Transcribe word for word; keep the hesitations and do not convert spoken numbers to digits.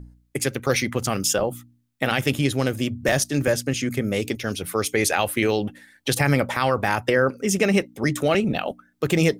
except the pressure he puts on himself. And I think he is one of the best investments you can make in terms of first base, outfield, just having a power bat there. Is he going to hit three twenty? No. But can he hit